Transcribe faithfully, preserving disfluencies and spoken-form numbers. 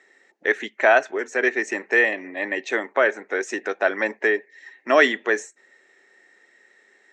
eficaz, poder ser eficiente en, en Age of Empires. Entonces sí, totalmente. No, y pues